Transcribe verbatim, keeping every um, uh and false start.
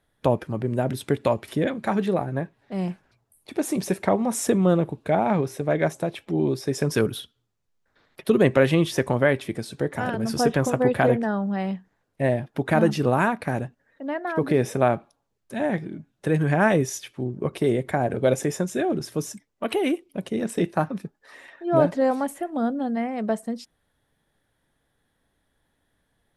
top, uma B M W super top, que é um carro de lá, né? É. Tipo assim, pra você ficar uma semana com o carro, você vai gastar, tipo, seiscentos euros. Que tudo bem, pra gente, você converte, fica super caro. Ah, mas se você pensar pro cara... não, é. É, pro cara ah. de lá, cara... Não é nada. Tipo o quê? Sei lá... É, três mil reais? Tipo, ok, é caro. Agora seiscentos euros, se fosse... Ok, ok, aceitável. E outra, né? É uma semana, né? É bastante...